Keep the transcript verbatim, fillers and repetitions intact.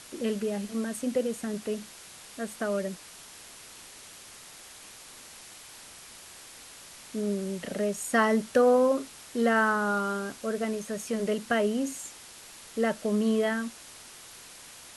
El viaje más interesante hasta ahora. Mm, resalto la organización del país, la comida,